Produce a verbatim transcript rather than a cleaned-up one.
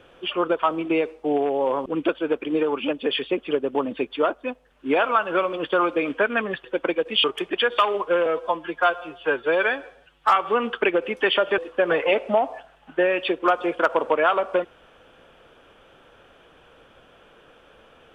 ușor de familie cu unitățile de primire urgențe și secțiile de boli infecțioase, iar la nivelul Ministerului de Interne, Ministerul este pregătit și critice sau uh, complicații severe, având pregătite și aceste sisteme E C M O de circulație extracorporeală pentru